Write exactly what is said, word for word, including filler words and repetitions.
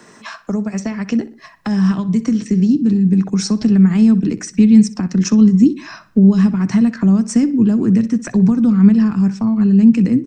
ربع ساعة كده، هابديت السي في بالكورسات اللي معايا وبالاكسبيرينس بتاعت الشغل دي، وهبعتها لك على واتساب. ولو قدرت تس... وبرضه هعملها هرفعه على لينكد ان